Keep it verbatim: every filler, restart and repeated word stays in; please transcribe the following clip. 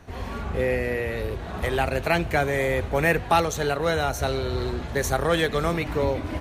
eh, en la retranca de poner palos en las ruedas al desarrollo económico